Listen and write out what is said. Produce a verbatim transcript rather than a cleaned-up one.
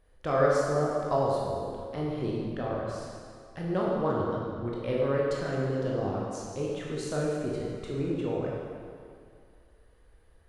Doris loved Oswald, and he Doris, and not one of them would ever attain the delights each was so fitted to enjoy.